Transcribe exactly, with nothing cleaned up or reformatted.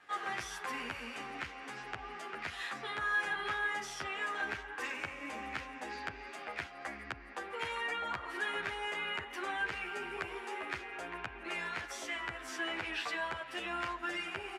Любви.